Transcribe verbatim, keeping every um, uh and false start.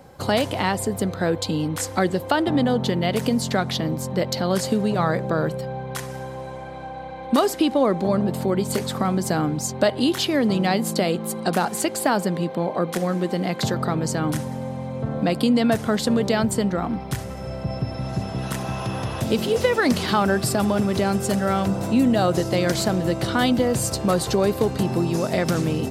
Nucleic acids and proteins are the fundamental genetic instructions that tell us who we are at birth. Most people are born with forty-six chromosomes, but each year in the United States, about six thousand people are born with an extra chromosome, making them a person with Down syndrome. If you've ever encountered someone with Down syndrome, you know that they are some of the kindest, most joyful people you will ever meet.